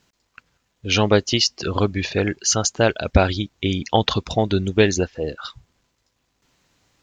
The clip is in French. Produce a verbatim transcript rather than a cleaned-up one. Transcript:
Jean-Baptiste Rebuffel s'installe à Paris et y entreprend de nouvelles affaires.